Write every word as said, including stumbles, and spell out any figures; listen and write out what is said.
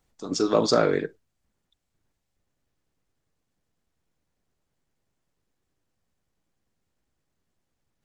Entonces vamos a ver.